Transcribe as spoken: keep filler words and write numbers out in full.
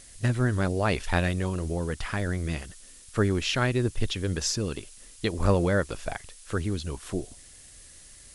Never in my life had I known a more retiring man, for he was shy to the pitch of imbecility, yet well aware of the fact, for he was no fool.